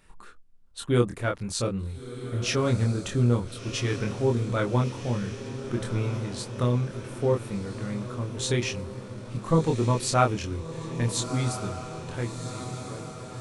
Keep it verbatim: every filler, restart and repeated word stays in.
squealed the captain suddenly, and showing him the two notes which he had been holding by one corner between his thumb and forefinger during the conversation, he crumpled them up savagely and squeezed them tightly.